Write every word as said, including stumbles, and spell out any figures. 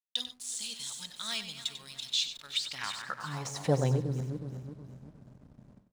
Don't say that when I'm enduring it, she burst out, her eyes filling.